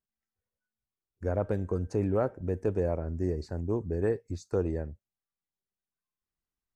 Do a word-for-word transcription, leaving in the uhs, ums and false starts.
Garapen Kontseiluak betebehar handia izan du bere historian.